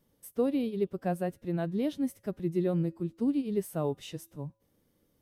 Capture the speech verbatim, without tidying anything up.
истории или показать принадлежность к определенной культуре или сообществу.